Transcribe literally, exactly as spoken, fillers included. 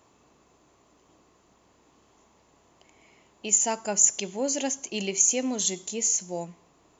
исаковский возраст или все мужики сво